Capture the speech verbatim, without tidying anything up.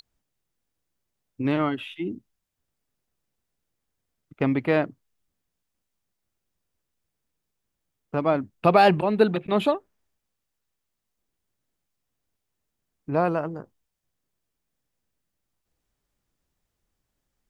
مية وعشرين. كان بكام؟ تبع تبع البندل ب اتناشر. لا لا لا.